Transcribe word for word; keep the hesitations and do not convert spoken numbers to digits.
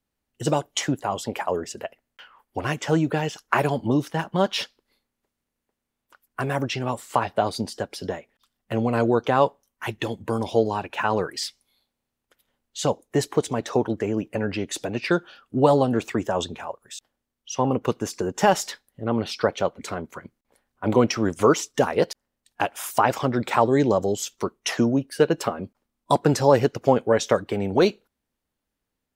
is about two thousand calories a day. When I tell you guys I don't move that much, I'm averaging about five thousand steps a day. And when I work out, I don't burn a whole lot of calories. So this puts my total daily energy expenditure well under three thousand calories. So I'm going to put this to the test, and I'm going to stretch out the time frame. I'm going to reverse diet at five hundred calorie levels for two weeks at a time, up until I hit the point where I start gaining weight,